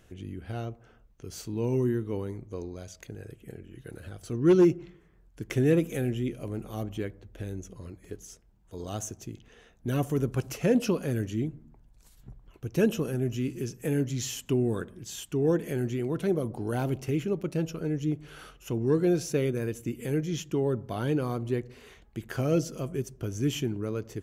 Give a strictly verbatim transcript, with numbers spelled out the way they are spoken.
you have, the slower you're going, the less kinetic energy you're going to have. So really, the kinetic energy of an object depends on its velocity. Now for the potential energy, potential energy is energy stored. It's stored energy, and we're talking about gravitational potential energy. So we're going to say that it's the energy stored by an object because of its position relative